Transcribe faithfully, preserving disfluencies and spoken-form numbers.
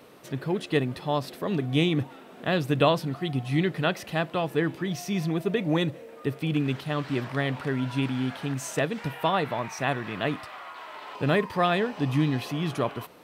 The coach getting tossed from the game as the Dawson Creek Junior Canucks capped off their preseason with a big win, defeating the County of Grande Prairie J D A Kings seven to five on Saturday night. The night prior, the Junior Seas dropped a